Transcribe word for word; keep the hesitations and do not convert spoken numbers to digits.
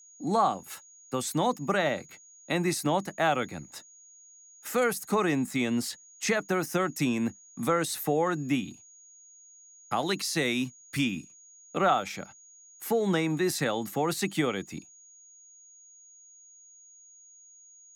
love does not brag and is not arrogant. First Corinthians chapter thirteen, verse four d. Alexei P., Russia. Full name withheld for security.